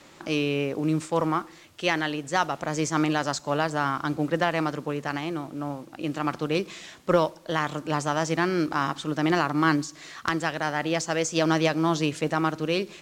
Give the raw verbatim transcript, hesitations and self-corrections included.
eh, un informe que analitzava precisament les escoles, de, en concret de l'àrea metropolitana, eh, no, no entre Martorell, però les, les dades eren absolutament alarmants. Ens agradaria saber si hi ha una diagnosi feta a Martorell